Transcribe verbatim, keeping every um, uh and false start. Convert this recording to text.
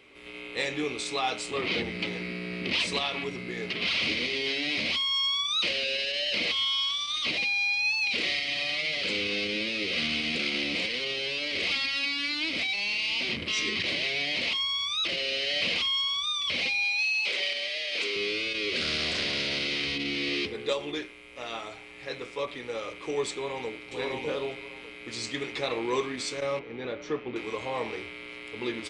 And doing the slide slurp thing again. Slide with a bend. Shit. I doubled it. Uh, had the fucking uh, chorus going on the landing pedal, which is giving it kind of a rotary sound, and then I tripled it with a harmony. I believe it's